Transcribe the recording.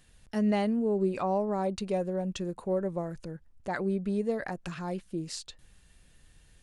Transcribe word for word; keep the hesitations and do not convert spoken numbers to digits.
And then will we all ride together unto the court of Arthur, that we be there at the high feast.